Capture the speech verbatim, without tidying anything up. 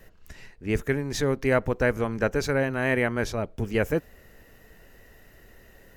Διευκρίνησε ότι από τα εβδομήντα τέσσερα εναέρια μέσα που διαθέτει